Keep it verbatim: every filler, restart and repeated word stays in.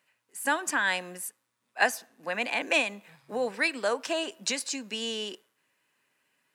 sometimes us women and men will relocate just to be